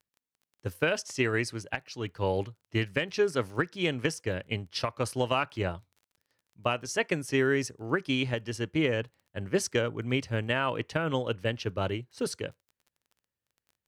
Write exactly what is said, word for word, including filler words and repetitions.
The first series was actually called The Adventures of Ricky and Visca in Czechoslovakia. By the second series, Ricky had disappeared, and Visca would meet her now eternal adventure buddy, Suska.